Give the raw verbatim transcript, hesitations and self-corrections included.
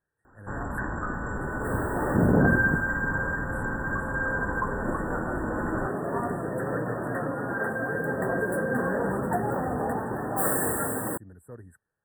Minnesota, he's